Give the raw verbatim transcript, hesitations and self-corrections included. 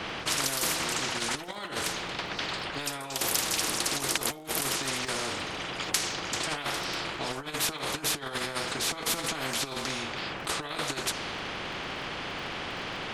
you know, the water, you know, with the whole, with the, uh, kind of, I'll rinse out this area, because sometimes there'll be crud that's